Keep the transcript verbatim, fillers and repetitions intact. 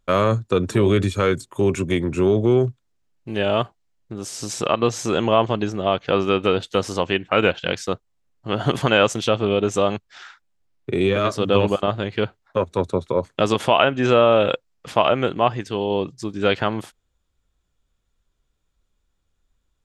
Ja, dann theoretisch halt Gojo gegen Jogo. Ja, das ist alles im Rahmen von diesem Arc. Also da- da- das ist auf jeden Fall der stärkste von der ersten Staffel, würde ich sagen, wenn ich Ja, so darüber doch, nachdenke. doch, doch, doch, doch. Also vor allem dieser, vor allem mit Mahito, so dieser Kampf,